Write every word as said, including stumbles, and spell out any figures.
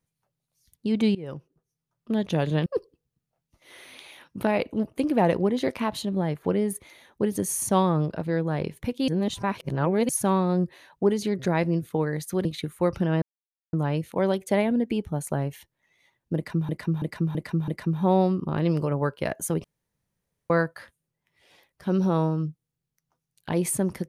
You do you. I'm not judging. But think about it. What is your caption of life? What is what is a song of your life? Picky in the the song. What is your driving force? What makes you four point oh in life? Or like today, I'm gonna B plus life. I'm gonna come home, come home, come home, come home, come home. Well, I didn't even go to work yet, so we work, come home, ice some cookies.